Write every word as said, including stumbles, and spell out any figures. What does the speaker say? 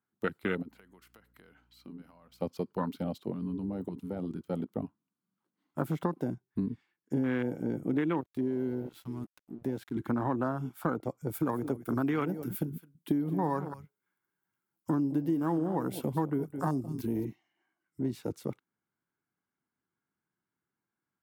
böcker, även trädgårdsböcker som vi har satsat på de senaste åren. Och de har ju gått väldigt, väldigt bra. Jag har förstått det. Mm. Eh, och det låter ju som att det skulle kunna hålla företag, förlaget uppe. Men det gör det inte. För du har, under dina år så har du aldrig visat svart.